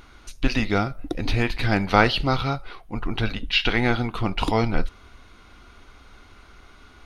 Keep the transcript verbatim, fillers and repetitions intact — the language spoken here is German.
ist billiger, enthält keinen Weichmacher und unterliegt strengeren Kontrollen als